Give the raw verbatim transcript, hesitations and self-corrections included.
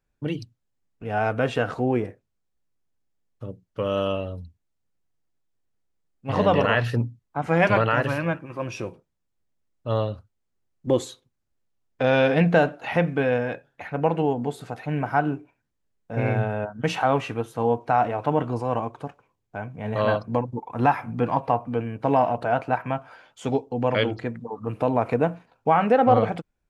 عمري. يا باشا اخويا. طب آه، ناخدها يعني انا بالراحه. عارف ان. طب انا هفهمك عارف. هفهمك نظام الشغل. اه. بص. آه انت تحب، آه احنا برضو بص فاتحين محل. امم. آه مش حواوشي بس، هو بتاع يعتبر جزارة اكتر. فاهم يعني، احنا اه. برضو لحم بنقطع، بنطلع قطعات لحمة، سجق برضو حلو. وكبدة وبنطلع كده. وعندنا برضو اه. حتة